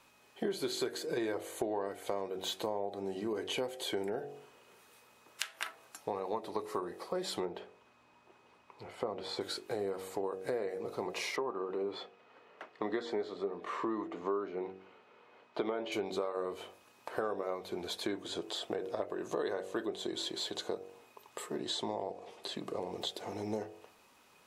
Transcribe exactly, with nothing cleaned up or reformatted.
Here's the six A F four I found installed in the U H F tuner. When I went to look for a replacement, I found a six A F four A, and look how much shorter it is. I'm guessing this is an improved version. Dimensions are of paramount in this tube because it's made to operate at very high frequencies. So you see it's got pretty small tube elements down in there.